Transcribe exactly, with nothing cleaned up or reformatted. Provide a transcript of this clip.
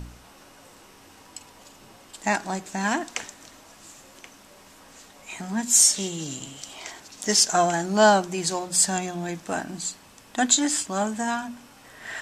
that like that. And let's see. This, oh, I love these old celluloid buttons. Don't you just love that?